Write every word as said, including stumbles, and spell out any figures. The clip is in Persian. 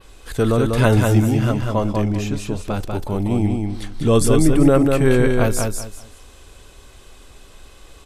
اختلال تنظیمی هم خوانده میشه صحبت بکنیم، لازم میدونم که از